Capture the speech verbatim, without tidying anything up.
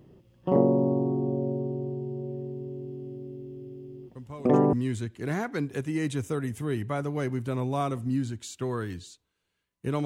From poetry to music. It happened at the age of thirty-three. By the way, we've done a lot of music stories.